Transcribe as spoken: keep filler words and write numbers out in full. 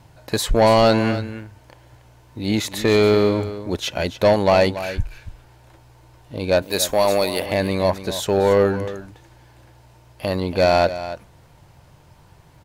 this one, these two, which I don't like. And you got this one where you're handing off the sword, and you got